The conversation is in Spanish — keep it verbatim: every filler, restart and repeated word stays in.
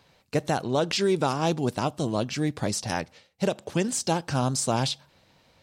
Get that luxury vibe without the luxury price tag. Hit up quince.com slash